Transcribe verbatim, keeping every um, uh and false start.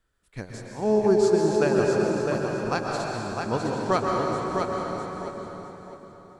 Cast always sends that us, that us, lax, and mother crap, crap.